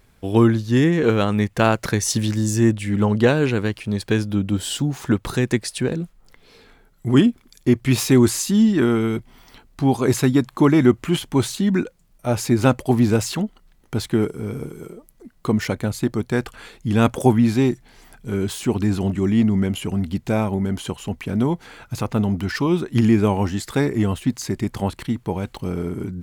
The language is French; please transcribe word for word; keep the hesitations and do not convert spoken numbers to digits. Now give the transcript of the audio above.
relier euh, un état très civilisé du langage avec une espèce de, de souffle prétextuel ? Oui, et puis c'est aussi euh, pour essayer de coller le plus possible à ces improvisations, parce que, euh, comme chacun sait peut-être, il a improvisé euh, sur des ondiolines ou même sur une guitare ou même sur son piano un certain nombre de choses, il les a enregistrées et ensuite c'était transcrit pour être euh,